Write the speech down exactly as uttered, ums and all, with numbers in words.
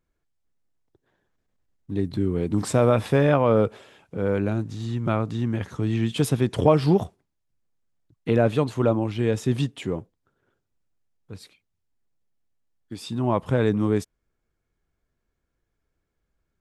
Les deux, ouais. Donc ça va faire euh, euh, lundi, mardi, mercredi, jeudi. Tu vois, ça fait trois jours. Et la viande, faut la manger assez vite, tu vois. Parce que, que sinon, après, elle est de mauvaise.